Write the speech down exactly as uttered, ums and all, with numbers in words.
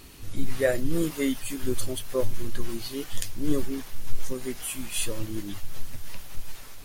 Il n'y a ni véhicules de transport motorisés, ni routes revêtues sur l'île.